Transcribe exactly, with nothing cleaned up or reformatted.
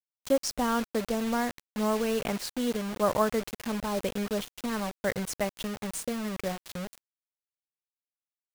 Ships bound for Denmark, Norway, and Sweden were ordered to come by the English Channel for inspection and sailing directions.